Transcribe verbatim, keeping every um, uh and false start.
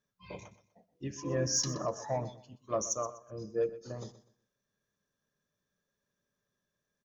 Il fit un signe à Franck qui plaça un verre plein.